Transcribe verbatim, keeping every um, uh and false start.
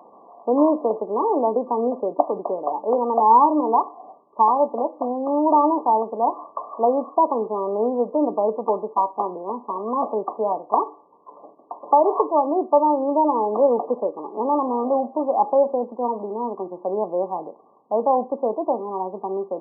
வெந்நீர் சேர்த்துக்கலாம், இல்லாட்டி தண்ணி சேர்த்து கொதிக்க விடலாம். இது நம்ம நார்மலாக சாதத்தில் சூடான சாதத்தில் லைட்டாக கொஞ்சம் நெய் விட்டு இந்த பருப்பு போட்டு சாப்பிட்டோம் அப்படின்னா செம்ம டேஸ்டியாக இருக்கும். பருப்புக்கு வந்து இப்போ தான் இங்கே நான் வந்து உப்பு சேர்க்கணும். ஏன்னா நம்ம வந்து உப்பு அப்போயே சேர்த்துட்டோம் அப்படின்னா அது கொஞ்சம் சரியாக வேகாது. லைட்டாக உப்பு சேர்த்து தேங்காய் அளவுக்கு தண்ணி சேர்த்து